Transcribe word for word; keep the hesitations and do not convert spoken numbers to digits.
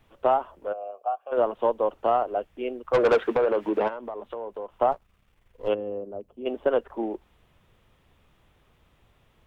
ta qaafada la soo doortaa laakiin Congress-ka badan guud ahaan baa la soo doortaa ee laakiin sanadku